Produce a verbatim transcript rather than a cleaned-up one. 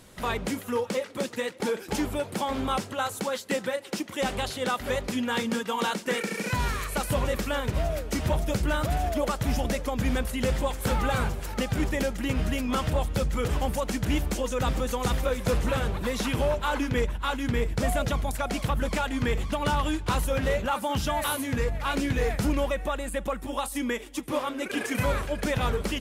Vibe du flow et peut-être que tu veux prendre ma place, ouais j't'ai bête. J'suis prêt à gâcher la fête, une haine dans la tête. Ça sort les flingues, tu portes plainte. Y'aura toujours des cambus même si les portes se blindent. Les putes et le bling bling m'importe peu. Envoie du bif, trop de la peuse dans la feuille de plainte. Les gyros allumés, allumés. Les indiens pensent qu'à bicrave le calumet. Dans la rue, azelé, la vengeance annulée, annulée. Vous n'aurez pas les épaules pour assumer. Tu peux ramener qui tu veux, on paiera le prix.